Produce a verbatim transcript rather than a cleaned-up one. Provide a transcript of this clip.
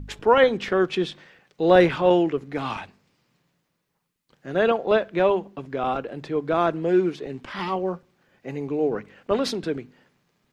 Praying churches lay hold of God. And they don't let go of God until God moves in power and in glory. Now listen to me.